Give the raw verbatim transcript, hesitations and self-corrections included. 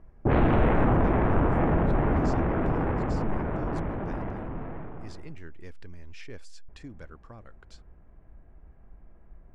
is injured if demand shifts to better products.